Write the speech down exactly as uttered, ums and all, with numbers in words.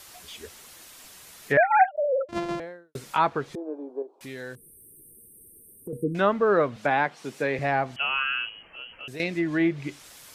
this year. Yeah, there's opportunity this year. But the number of backs that they have, as Andy Reid